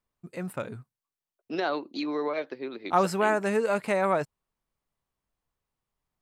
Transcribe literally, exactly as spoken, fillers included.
info? No, you were aware of the hula hoop. I was aware of the hula. Okay, all right.